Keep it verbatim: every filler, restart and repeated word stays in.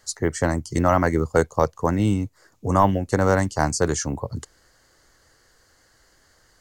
سابسکریپشن که اینا رو هم اگه بخوای کات کنی اونا هم ممکنه برن کنسلشون کنن.